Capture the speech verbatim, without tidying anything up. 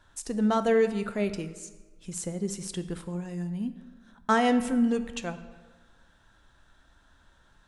"To the mother of Eucrates," he said as he stood before Ione, "I am from Leuctra.